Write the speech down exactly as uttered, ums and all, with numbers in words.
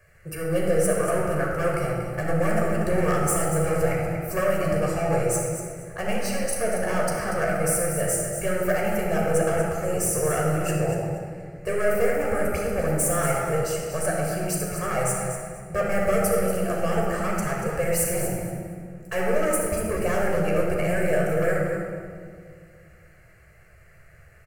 We drew windows that were open or broken, and the one open door on the side of the building, flowing into the hallways. I made sure to spread them out to cover every surface, feeling for anything that was out of place or unusual. There were a fair number of people inside, which wasn't a huge surprise, but my bugs were making a lot of contact with bare skin. I realized the people gathered in the open area of the